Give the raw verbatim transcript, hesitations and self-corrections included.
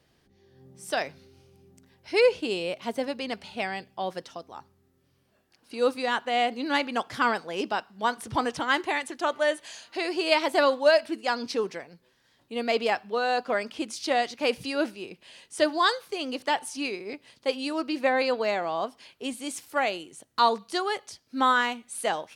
So, who here has ever been a parent of a toddler? A few of you out there, maybe not currently, but once upon a time, parents of toddlers. Who here has ever worked with young children? You know, maybe at work or in kids' church. Okay, a few of you. So one thing, if that's you, that you would be very aware of is this phrase, I'll do it myself.